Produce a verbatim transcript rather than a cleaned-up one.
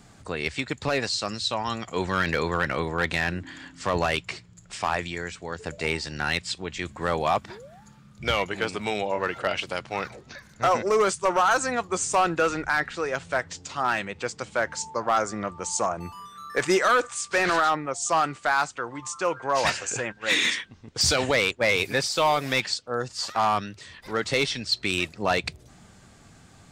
If you could play the Sun Song over and over and over again for like five years worth of days and nights, would you grow up? No, because the moon will already crash at that point. Oh, Lewis, the rising of the sun doesn't actually affect time, it just affects the rising of the sun. If the Earth spin around the sun faster, we'd still grow at the same rate. So wait, wait, this song makes Earth's um, rotation speed like